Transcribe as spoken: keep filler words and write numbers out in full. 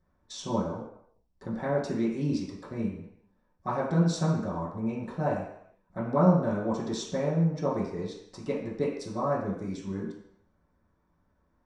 Soil, comparatively easy to clean. I have done some gardening in clay, and well know what a despairing job it is to get the bits of either of these root.